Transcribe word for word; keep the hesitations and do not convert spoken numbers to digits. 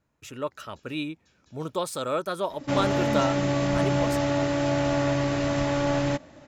आशिल्लो खापरी म्हूण तो सरळ ताचो अपमान करता आनी